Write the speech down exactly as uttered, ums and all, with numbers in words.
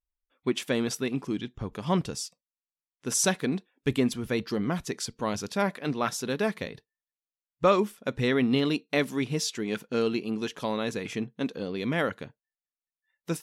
which famously included Pocahontas. The second begins with a dramatic surprise attack and lasted a decade. Both appear in nearly every history of early English colonization and early America. The